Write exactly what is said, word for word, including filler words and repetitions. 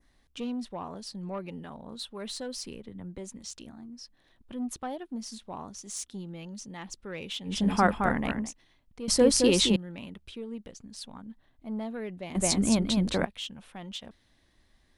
James Wallace and Morgan Knowles were associated in business dealings, but in spite of Missus Wallace's schemings and aspirations and heartburnings, the association remained a purely business one and never advanced in the direction of friendship.